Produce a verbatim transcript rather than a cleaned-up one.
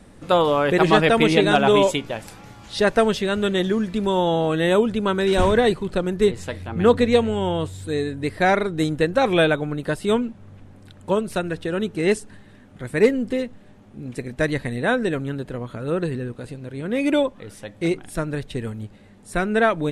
Todo, pero estamos ya estamos despidiendo llegando, las visitas. Ya estamos llegando en el último, en la última media hora y justamente no queríamos eh, dejar de intentarla la comunicación con Sandra Scheroni, que es referente, secretaria general de la Unión de Trabajadores de la Educación de Río Negro. Eh, Sandra Scheroni. Sandra, buen